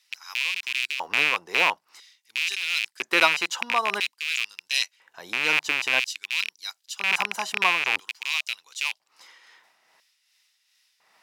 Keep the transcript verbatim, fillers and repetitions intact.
아무런 불이익은 없는 건데요. 문제는 그때 당시 천만 원을 입금해줬는데 이 년쯤 지난 지금은 약 천삼사십만 원 정도로 불어났다는 거죠.